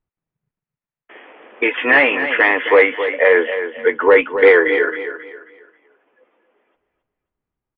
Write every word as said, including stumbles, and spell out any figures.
Its name translates as the Great Barrier.